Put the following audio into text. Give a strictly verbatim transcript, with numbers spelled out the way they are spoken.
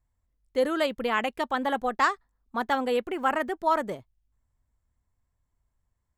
தெருல இப்படி அடைக்க பந்தல போட்டா மத்தவங்க எப்படி வர்றது போறது?